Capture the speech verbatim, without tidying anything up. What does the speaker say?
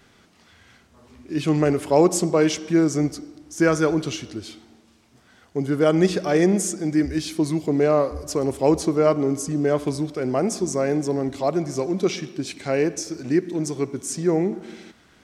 Ich und meine Frau zum Beispiel sind sehr, sehr unterschiedlich. Und wir werden nicht eins, indem ich versuche, mehr zu einer Frau zu werden und sie mehr versucht, ein Mann zu sein, sondern gerade in dieser Unterschiedlichkeit lebt unsere Beziehung.